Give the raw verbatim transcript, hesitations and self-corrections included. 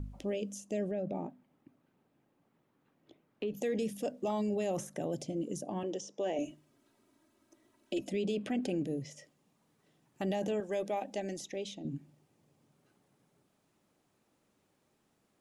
operates their robot. A thirty-foot-long whale skeleton is on display. A three D printing booth. Another robot demonstration.